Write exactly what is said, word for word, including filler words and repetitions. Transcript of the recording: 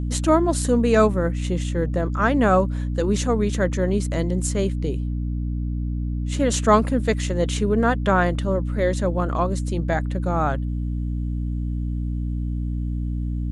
"The storm will soon be over," she assured them. "I know that we shall reach our journey's end in safety." She had a strong conviction that she would not die until her prayers had won Augustine back to God.